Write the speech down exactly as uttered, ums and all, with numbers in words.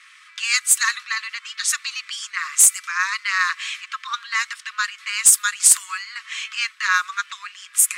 Gets, lalong-lalo na dito sa Pilipinas, di ba? Na ito po ang land of the Marites, Marisol, and uh, mga tolits.